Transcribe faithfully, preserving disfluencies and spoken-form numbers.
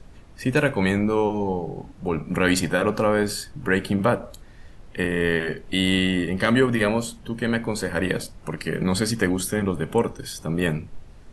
Sí te recomiendo vol- revisitar otra vez Breaking Bad. Eh, y en cambio, digamos, ¿tú qué me aconsejarías? Porque no sé si te gusten los deportes también.